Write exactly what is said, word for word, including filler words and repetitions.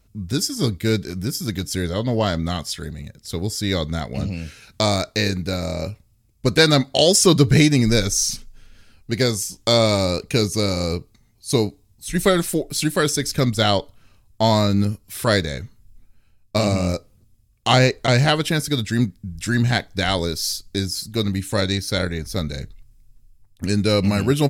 this is a good this is a good series. I don't know why I'm not streaming it, so we'll see on that one. Mm-hmm. Uh, and uh, but then I'm also debating this because uh, because uh, so Street Fighter four, Street Fighter six comes out on Friday. Mm-hmm. Uh, I I have a chance to go to Dream DreamHack Dallas. Is going to be Friday, Saturday, and Sunday. And uh, mm-hmm. my original